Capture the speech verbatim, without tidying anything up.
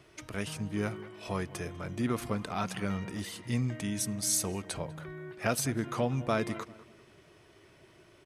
sprechen wir heute, mein lieber Freund Adrian und ich, in diesem Soul Talk. Herzlich willkommen bei die